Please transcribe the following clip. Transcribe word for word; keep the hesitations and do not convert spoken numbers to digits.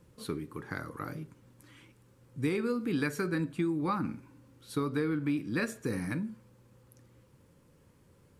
So we could have, right? They will be lesser than Q one. So they will be less than